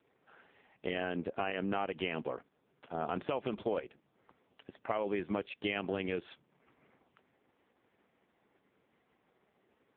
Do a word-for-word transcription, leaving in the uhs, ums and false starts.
And I am not a gambler. Uh, I'm self-employed. It's probably as much gambling as